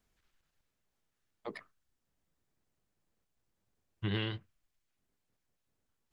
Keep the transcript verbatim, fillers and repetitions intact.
Okay. Hmm.